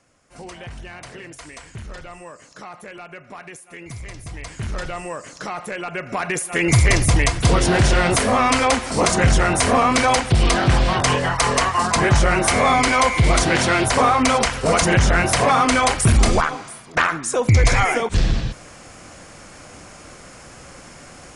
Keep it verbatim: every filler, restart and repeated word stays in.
Who they can't glimpse me. Furthermore, cartel of the baddest thing since me. Furthermore, cartel of the baddest thing since me. Watch me transform now. Watch me transform now. Me transform now. Watch me transform now. Watch me transform now. Whack, bang, so fit, so.